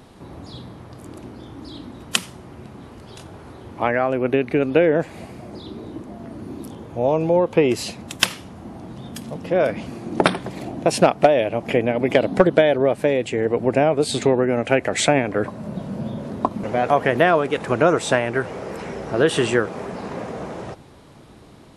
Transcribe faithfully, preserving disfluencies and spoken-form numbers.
By golly, we did good there. One more piece. Okay. That's not bad. Okay, now we got a pretty bad rough edge here, but we're now this is where we're going to take our sander. Okay, now we get to another sander. Now this is your